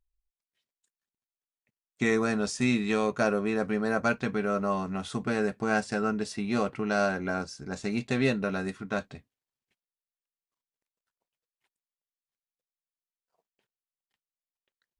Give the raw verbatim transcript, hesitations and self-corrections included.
Que bueno, sí, yo, claro, vi la primera parte, pero no, no supe después hacia dónde siguió. ¿Tú la, la, la seguiste viendo, la disfrutaste?